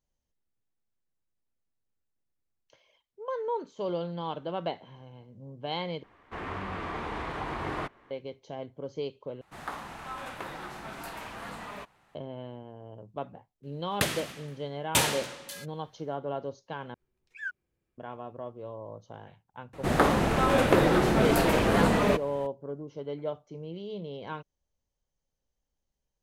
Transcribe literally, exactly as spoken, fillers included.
Ma non solo il nord, vabbè, eh, in Veneto che c'è il prosecco e la... eh, vabbè, il nord in generale, non ho citato la Toscana, brava proprio, cioè anche produce degli ottimi vini, anche